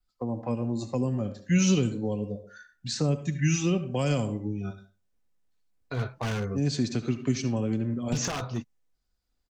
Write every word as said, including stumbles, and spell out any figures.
Falan paramızı falan verdik. yüz liraydı bu arada. Bir saatlik yüz lira bayağı uygun yani. Evet bayağı uygun. Neyse işte kırk beş numara benim bir, bir saatlik.